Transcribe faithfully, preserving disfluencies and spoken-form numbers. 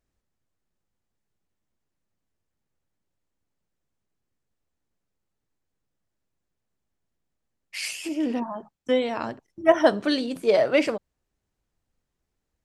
是啊，对呀，也很不理解为什么。